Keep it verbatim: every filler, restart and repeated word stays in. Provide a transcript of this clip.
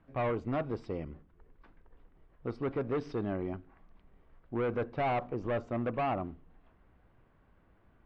power is not the same. Let's look at this scenario where the top is less than the bottom.